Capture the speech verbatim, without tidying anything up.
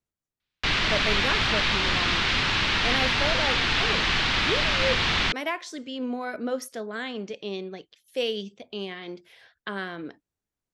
But then Joshua came along, and I felt like, oh, you might actually be more most aligned in like faith and um